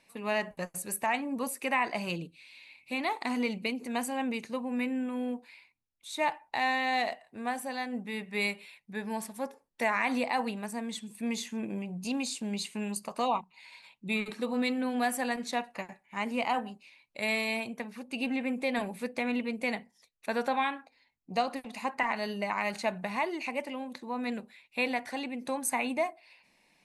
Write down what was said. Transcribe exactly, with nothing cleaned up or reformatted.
في الولد بس بس تعالي نبص كده على الاهالي. هنا اهل البنت مثلا بيطلبوا منه شقة مثلا ب ب بمواصفات عالية قوي، مثلا مش مش دي مش مش في المستطاع. بيطلبوا منه مثلا شبكة عالية قوي. آه انت المفروض تجيب لي بنتنا ومفروض تعمل لي بنتنا. فده طبعا ضغط بيتحط على ال- على الشاب. هل الحاجات اللي هم بيطلبوها منه هي اللي هتخلي بنتهم سعيدة؟